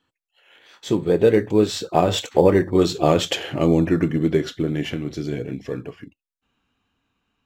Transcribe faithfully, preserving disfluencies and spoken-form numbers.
So whether it was asked or it was asked, I wanted to give you the explanation which is here in front of you.